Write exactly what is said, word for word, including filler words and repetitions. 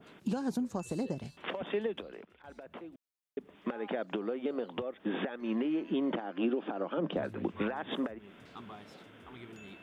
یا از اون فاصله داره؟ فاصله داره. البته ملکه عبدالله یه مقدار زمینه این تغییر رو فراهم کرده بود. رسم برای